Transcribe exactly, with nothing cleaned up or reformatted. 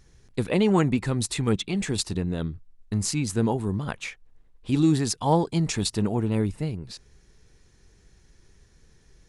If anyone becomes too much interested in them and sees them overmuch, he loses all interest in ordinary things.